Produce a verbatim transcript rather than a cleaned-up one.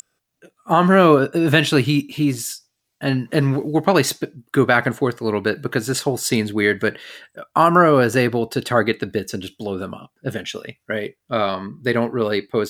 Amuro eventually he he's and and we'll probably sp- go back and forth a little bit because this whole scene's weird, but Amuro is able to target the bits and just blow them up eventually, right? Um, they don't really pose